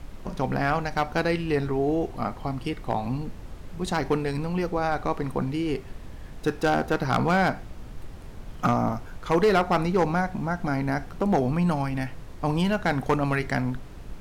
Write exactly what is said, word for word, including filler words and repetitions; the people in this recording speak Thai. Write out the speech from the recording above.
พอจบแล้วนะครับก็ได้เรียนรู้ความคิดของผู้ชายคนหนึ่งต้องเรียกว่าก็เป็นคนที่จะจะจะถามว่าเขาได้รับความนิยมมากมากมายนะต้องบอกว่าไม่น้อยนะเอางี้แล้วกันคนอเมริกัน